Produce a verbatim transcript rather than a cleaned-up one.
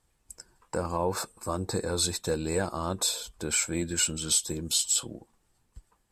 Darauf wandte er sich der Lehrart des schwedischen Systems zu.